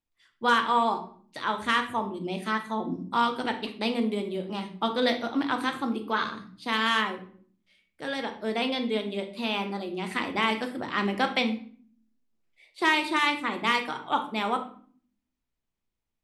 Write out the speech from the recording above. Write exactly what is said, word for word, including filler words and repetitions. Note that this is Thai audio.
ว่าอ้อจะเอาค่าคอมหรือไม่ค่าคอมอ้อก็แบบอยากได้เงินเดือนเยอะไงอ้อก็เลยเออไม่เอาค่าคอมดีกว่าใช่ก็เลยแบบเออได้เงินเดือนเยอะแทนอะไรเงี้ยขายได้ก็คือแบบอ่ะมันก็เป็นใช่ใช่ขายได้ก็ออกแนวว่า